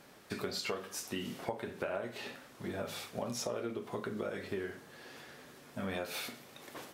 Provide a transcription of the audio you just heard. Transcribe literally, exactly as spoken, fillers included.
To construct the pocket bag, we have one side of the pocket bag here, and we have